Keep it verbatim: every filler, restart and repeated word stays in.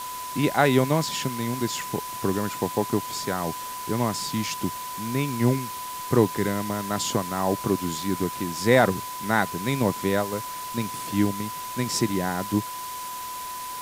E aí, eu não assisto nenhum desses programas de fofoca oficial. Eu não assisto nenhum programa nacional produzido aqui. Zero, nada. Nem novela, nem filme, nem seriado.